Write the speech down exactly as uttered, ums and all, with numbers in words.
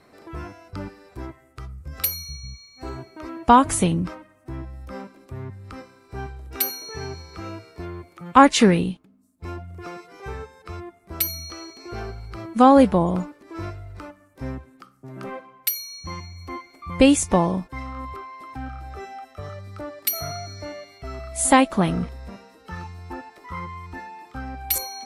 boxing, archery, volleyball, baseball, cycling,